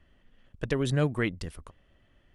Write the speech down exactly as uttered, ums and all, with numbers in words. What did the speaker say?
But there was no great difficulty.